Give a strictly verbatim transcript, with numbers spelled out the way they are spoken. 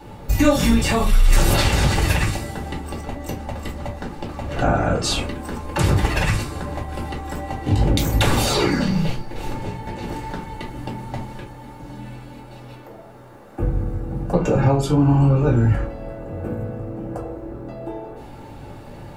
That's what the hell's going on over there?